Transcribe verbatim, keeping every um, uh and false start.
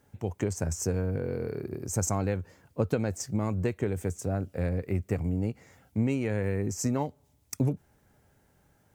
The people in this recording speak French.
pour que ça, se, ça s'enlève automatiquement dès que le festival euh, est terminé. Mais euh, sinon, vous